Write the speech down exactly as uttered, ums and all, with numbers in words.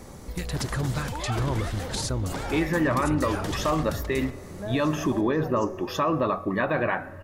yet had to come back to Yarmouth next summer. És a llevant del Tossal d'Estell i al sud-oest del Tossal de la Collada Gran.